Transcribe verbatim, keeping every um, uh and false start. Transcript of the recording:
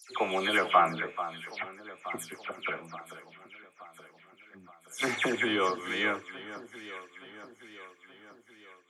Como un elefante. Dios mío.